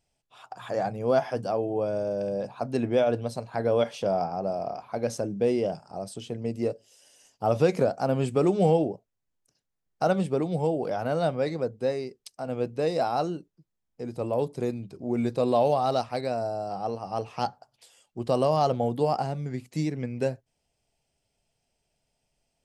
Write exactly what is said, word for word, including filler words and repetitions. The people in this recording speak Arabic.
ح- يعني واحد او آه، حد اللي بيعرض مثلا حاجة وحشة على حاجة سلبية على السوشيال ميديا. على فكرة انا مش بلومه هو، انا مش بلومه هو، يعني انا لما باجي بتضايق انا بتضايق على اللي طلعوه ترند، واللي طلعوه على حاجة، على على الحق، وطلعوه على موضوع اهم بكتير من ده.